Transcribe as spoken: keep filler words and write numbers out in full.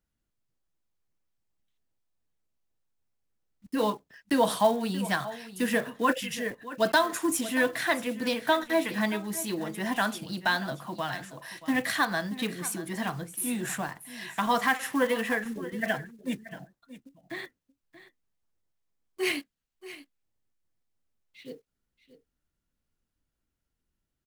对我对我毫无影响。就是我只是我当初其实看这部电视，刚开始看这部戏，我觉得他长得挺一般的，客观来说。但是看完这部戏，我觉得他长得巨帅。然后他出了这个事儿之后，我觉得他长得巨帅。是是